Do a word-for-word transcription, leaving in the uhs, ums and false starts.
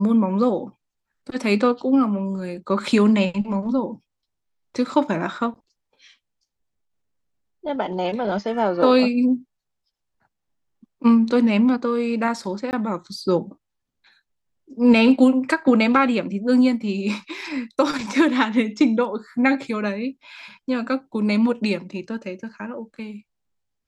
môn bóng rổ. Tôi thấy tôi cũng là một người có khiếu ném bóng rổ, chứ không phải là không. Nếu bạn ném mà nó sẽ vào rổ. Tôi ừ, tôi ném và tôi đa số sẽ vào rổ. Ném cú các cú ném ba điểm thì đương nhiên thì tôi chưa đạt đến trình độ năng khiếu đấy, nhưng mà các cú ném một điểm thì tôi thấy tôi khá là ok.